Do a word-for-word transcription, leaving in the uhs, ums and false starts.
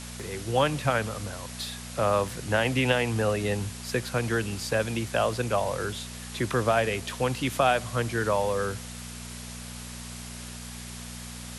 a one-time amount of ninety-nine million six hundred seventy thousand dollars to provide a twenty-five hundred dollars